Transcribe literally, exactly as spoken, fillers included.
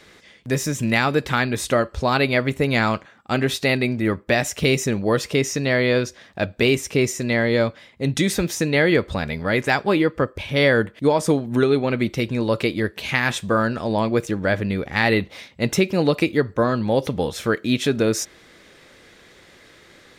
This is now the time to start plotting everything out, understanding your best case and worst case scenarios, a base case scenario, and do some scenario planning, right? That way you're prepared. You also really want to be taking a look at your cash burn along with your revenue added and taking a look at your burn multiples for each of those.